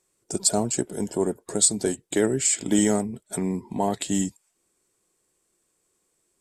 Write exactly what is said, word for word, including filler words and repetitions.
The township included present-day Gerrish, Leon, and Markey.